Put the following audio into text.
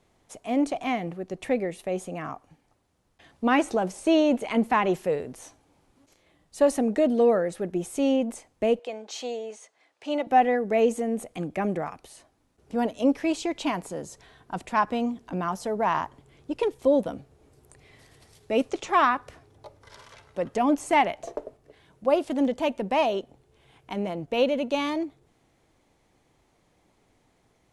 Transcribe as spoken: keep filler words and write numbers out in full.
It's end to end with the triggers facing out. Mice love seeds and fatty foods. So some good lures would be seeds, bacon, cheese, peanut butter, raisins, and gumdrops. If you want to increase your chances of trapping a mouse or rat, you can fool them. Bait the trap, but don't set it. Wait for them to take the bait, and then bait it again,